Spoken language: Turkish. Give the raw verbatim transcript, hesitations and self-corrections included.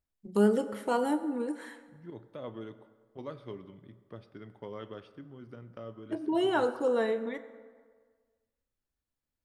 Balık falan mı? Yok, daha böyle kolay sordum. İlk baş dedim kolay başlayayım. O yüzden daha böyle E, sıfırdan. bayağı kolaymış.